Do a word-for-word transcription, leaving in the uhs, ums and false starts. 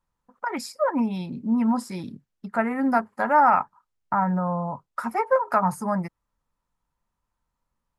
やっぱりシドニーにもし行かれるんだったら、あの、カフェ文化がすごいんです。